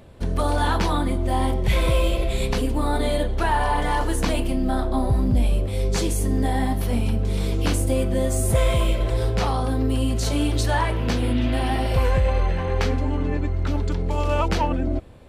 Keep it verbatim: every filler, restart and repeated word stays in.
Well, I wanted that pain, he wanted a bride, I was making my own name, chasing that fame. He stayed the same, all of me changed like midnight. I wanted to be comfortable, I wanted